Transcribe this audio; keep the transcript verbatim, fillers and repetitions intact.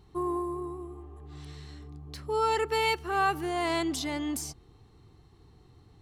Turbe per vengeance